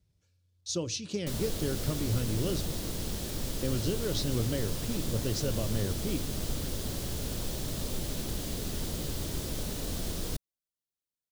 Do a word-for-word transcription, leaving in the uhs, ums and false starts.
So if she can't get there, come behind Elizabeth. It was interesting with Mayor Pete, what they said about Mayor Pete.